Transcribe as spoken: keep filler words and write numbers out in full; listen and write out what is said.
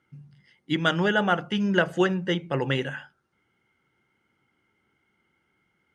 Y Manuela Martín Lafuente y Palomera.